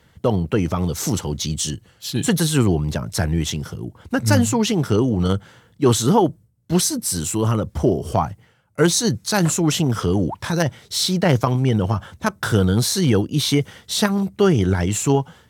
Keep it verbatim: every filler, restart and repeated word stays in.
动对方的复仇机制，是，所以这就是我们讲的战略性核武。那战术性核武呢，嗯、有时候不是只说它的破坏，而是战术性核武它在携带方面的话，它可能是有一些相对来说